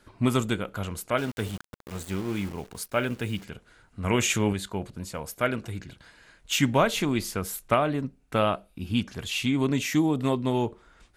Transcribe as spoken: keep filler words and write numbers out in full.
Ми завжди кажемо, Сталін та Гітлер розділили Європу. Сталін та Гітлер нарощував військовий потенціал. Сталін та Гітлер. Чи бачилися Сталін та Гітлер? Чи вони чули один одного